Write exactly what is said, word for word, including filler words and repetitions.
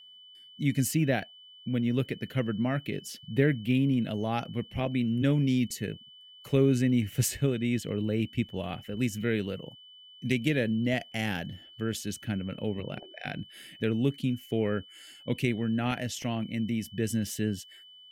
You can see that when you look at the covered markets, they're gaining a lot, but probably no need to close any facilities or lay people off, at least very little. They get a net add versus kind of an overlap add. They're looking for, okay, we're not as strong in these businesses.